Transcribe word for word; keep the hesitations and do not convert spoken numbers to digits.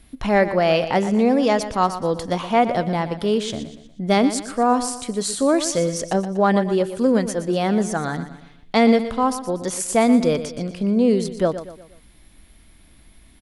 Paraguay as nearly as possible to the head of navigation, thence cross to the sources of one of the affluents of the Amazon, and if possible descend it in canoes built